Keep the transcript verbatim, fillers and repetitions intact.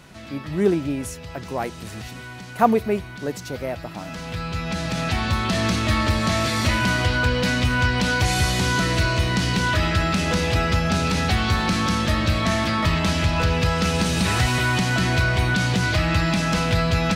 It really is a great position. Come with me, let's check out the home.